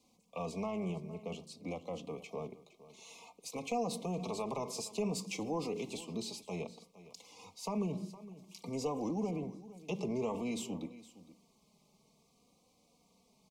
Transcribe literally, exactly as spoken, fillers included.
знание, мне кажется, для каждого человека. Сначала стоит разобраться с тем, из чего же эти суды состоят. Самый низовой уровень – это мировые суды.